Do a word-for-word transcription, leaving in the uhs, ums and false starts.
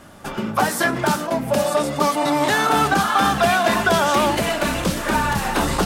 Vai sentar com força,